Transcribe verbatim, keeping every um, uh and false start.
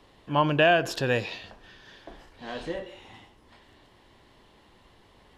Mom and Dad's today. That's it.